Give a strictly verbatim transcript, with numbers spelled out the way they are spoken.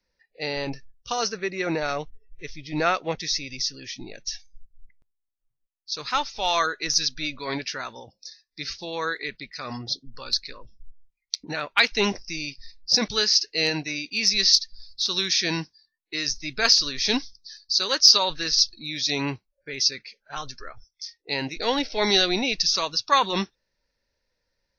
And pause the video now if you do not want to see the solution yet. So how far is this bee going to travel before it becomes buzzkill? Now, I think the simplest and the easiest solution is the best solution. So let's solve this using basic algebra. And the only formula we need to solve this problem